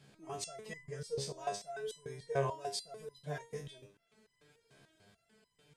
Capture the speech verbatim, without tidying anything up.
non-site kick against us the last time, so he's got all that stuff in his package. And